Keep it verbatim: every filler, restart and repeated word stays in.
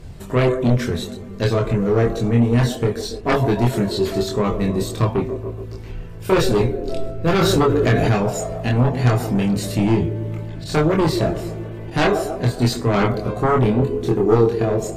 great interest, as I can relate to many aspects of the differences described in this topic. Firstly, let us look at health and what health means to you. So what is health? Health, as described according to the World Health